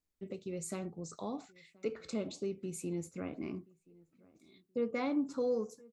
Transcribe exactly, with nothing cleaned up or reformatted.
ambiguous sound goes off, that could potentially be seen as threatening. They're then told